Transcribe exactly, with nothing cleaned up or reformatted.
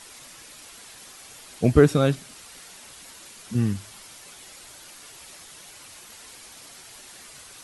Um personagem. Hum.